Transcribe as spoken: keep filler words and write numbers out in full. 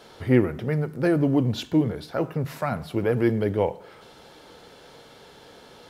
Coherent. I mean, they were the wooden spoonist. How can France, with everything they got,